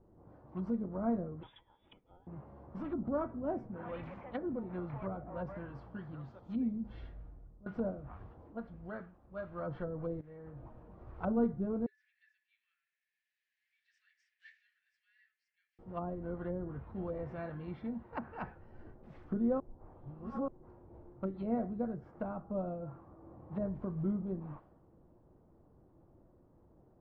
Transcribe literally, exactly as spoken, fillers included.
Looks like a Rhino. It's like a Brock Lesnar. Like, everybody knows Brock Lesnar is freaking huge. Let's uh, let's web web rush our way there. I like doing it. Flying over there with a cool ass animation. Pretty awesome. But yeah, we gotta stop uh them from moving